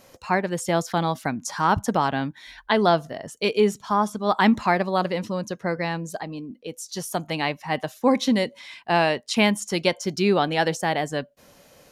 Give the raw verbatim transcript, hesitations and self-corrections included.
part of the sales funnel from top to bottom. I love this. It is possible. I'm part of a lot of influencer programs. I mean, it's just something I've had the fortunate uh, chance to get to do on the other side as a